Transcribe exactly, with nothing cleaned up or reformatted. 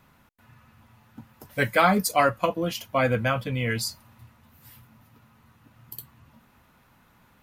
The guides are published by the Mountaineers.